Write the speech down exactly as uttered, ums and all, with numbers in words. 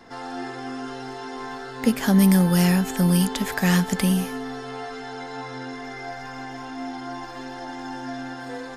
becoming aware of the weight of gravity.